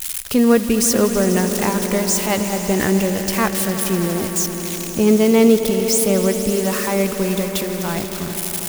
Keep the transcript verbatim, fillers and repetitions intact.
Ken would be sober enough after his head had been under the tap for a few minutes, and in any case there would be the hired waiter to rely upon.